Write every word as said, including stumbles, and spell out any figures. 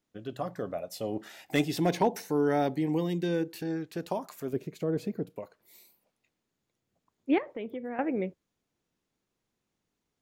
to talk to her about it. So thank you so much, Hope, for uh, being willing to, to, to talk for the Kickstarter Secrets book. Yeah, thank you for having me.